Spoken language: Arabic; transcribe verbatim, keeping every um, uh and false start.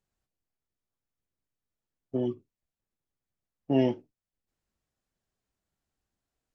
مم. مم.